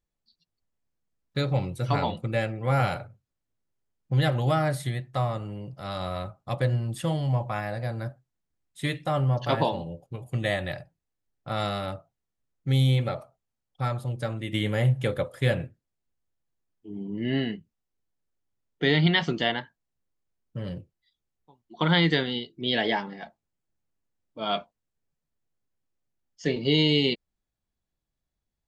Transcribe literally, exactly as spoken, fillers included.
คือผมจะถามครับผมคุณแดนว่าผมอยากรู้ว่าชีวิตตอนเอ่อเอาเป็นช่วงมปลายแล้วกันนะชีวิตตอนมปครับผมลายของคุณคุณแดนเนี่ยเอ่อมีแบบความทรงจำดีๆไหมเกี่ยวกับเพื่อนอืมเป็นเรื่องที่น่าสนใจนะอืมผมค่อนข้างที่จะมีมีหลายอย่างเลยครับแบบสิ่งที่